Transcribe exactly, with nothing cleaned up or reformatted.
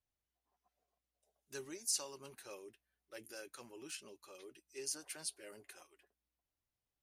The Reed-Solomon code, like the convolutional code, is a transparent code.